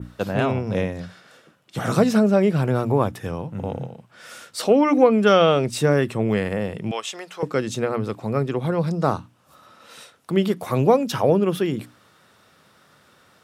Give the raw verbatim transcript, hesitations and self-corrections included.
잖아요. 음. 네. 여러 가지 상상이 가능한 것 같아요. 음. 어, 서울광장 지하의 경우에 뭐 시민 투어까지 진행하면서 관광지로 활용한다. 그럼 이게 관광 자원으로서 이